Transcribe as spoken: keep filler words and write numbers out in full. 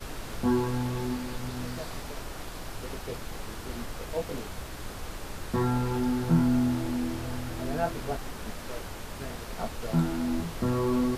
Opening. And then after what? Up there.